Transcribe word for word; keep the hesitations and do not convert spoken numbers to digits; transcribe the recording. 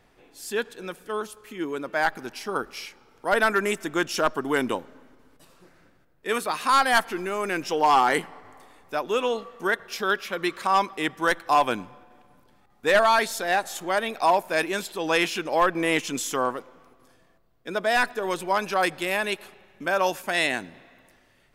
Sit in the first pew in the back of the church, right underneath the Good Shepherd window. It was a hot afternoon in July. That little brick church had become a brick oven. There I sat, sweating out that installation ordination servant. In the back, there was one gigantic metal fan.